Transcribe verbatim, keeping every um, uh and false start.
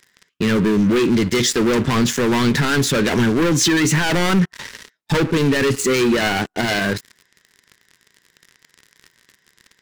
You know, been waiting to ditch the Wilpons for a long time, so I got my World Series hat on, hoping that it's a uh, uh,